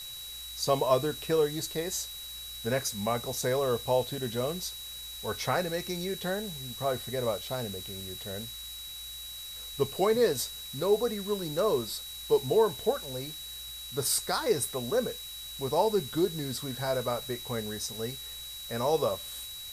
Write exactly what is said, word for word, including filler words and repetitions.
Some other killer use case? The next Michael Saylor or Paul Tudor Jones? Or China making a U-turn? You can probably forget about China making a U-turn. The point is, nobody really knows, but more importantly, the sky is the limit. With all the good news we've had about Bitcoin recently, and all the